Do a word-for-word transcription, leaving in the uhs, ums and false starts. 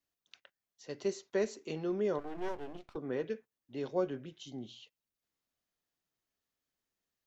Cette espèce est nommée en l'honneur de Nicomède, des rois de Bithynie.